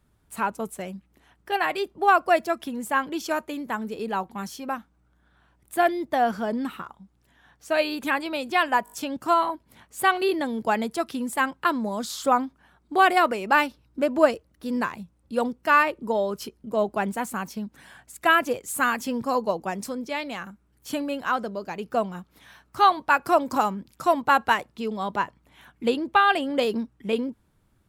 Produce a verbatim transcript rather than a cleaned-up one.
差足济。过来你抹过足轻松，你小叮当一伊流汗湿啊，真的很好。所以听入面这六千块送你两罐的足轻松按摩霜，抹了袂歹，要买紧来。用加五千五罐才三千，加一三千块五罐，剩这尔。清明后就无甲你讲啊。空八空空空八八九五八零八零零零